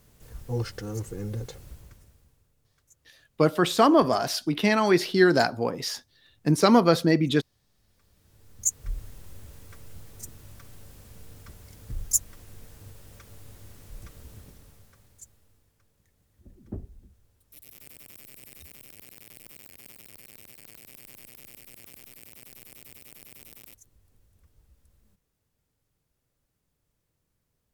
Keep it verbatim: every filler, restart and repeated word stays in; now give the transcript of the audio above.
Ausstellung verändert. But for some of us, we can't always hear that voice. And some of us maybe just